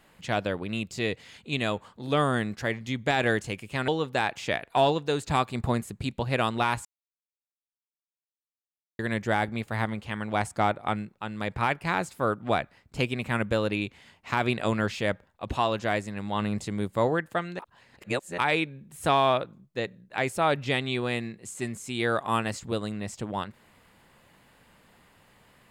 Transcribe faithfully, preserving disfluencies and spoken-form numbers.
each other. We need to, you know, learn, try to do better, take account, all of that shit. All of those talking points that people hit on last. You're going to drag me for having Cameron Westcott on, on my podcast for what? Taking accountability, having ownership, apologizing, and wanting to move forward from that. I saw that I saw a genuine, sincere, honest willingness to want